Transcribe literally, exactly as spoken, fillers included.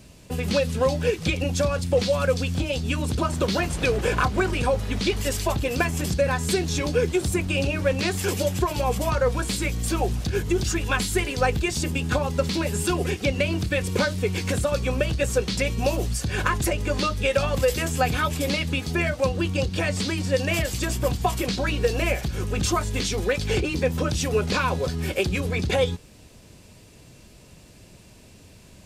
we went through, getting charged for water we can't use, plus the rent's due. I really hope you get this fucking message that I sent you. You sick of hearing this? Well, from our water, we're sick too. You treat my city like it should be called the Flint Zoo. Your name fits perfect, cause all you make is some dick moves. I take a look at all of this like how can it be fair when we can catch legionnaires just from fucking breathing air? We trusted you, Rick, even put you in power, and you repay